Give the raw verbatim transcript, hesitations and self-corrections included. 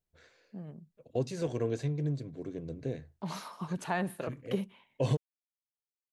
음. 어디서 그런 게 생기는지 모르겠는데 그 애, 자연스럽게.